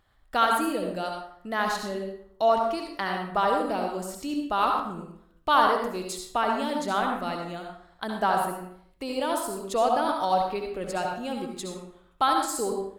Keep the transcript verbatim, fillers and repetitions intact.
Kaziranga national orchid and biodiversity park ਨੂੰ ਭਾਰਤ ਵਿੱਚ ਪਾਈਆਂ ਜਾਣ ਵਾਲੀਆਂ ਅੰਦਾਜ਼ਨ ਤੇਰਾਂ ਸੌ ਚੌਦਾਂ ਆਰਕਿਡ ਪ੍ਰਜਾਤੀਆਂ ਵਿੱਚੋਂ ਪੰਜ ਸੌ